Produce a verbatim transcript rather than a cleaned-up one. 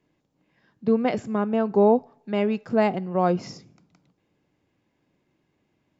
Dumex Mamil Gold Marie Claire and Royce